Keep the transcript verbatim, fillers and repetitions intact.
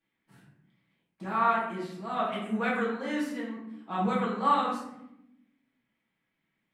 God is love, and whoever lives in, uh, whoever loves